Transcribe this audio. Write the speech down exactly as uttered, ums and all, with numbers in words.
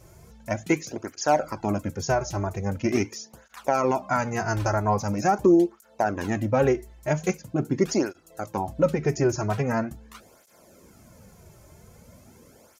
Fx lebih besar atau lebih besar sama dengan Gx. Kalau A-nya antara nol sampai satu, tandanya dibalik, Fx lebih kecil atau lebih kecil sama dengan